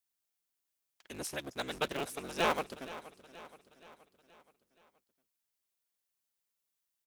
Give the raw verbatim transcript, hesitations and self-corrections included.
الناس هناك بتنام من بدري اصلا، ازاي عملتوا كده؟